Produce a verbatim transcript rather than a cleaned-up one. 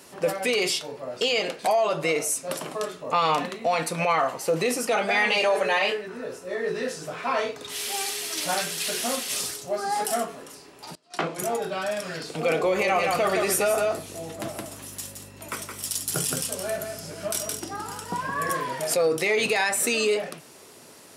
the fish in all of this um, on tomorrow. So this is going to marinate overnight. Area of this. The area of this is the height times the circumference. What's the circumference? So we know the diameter is. I'm going to go ahead and cover this up. So there you guys see it.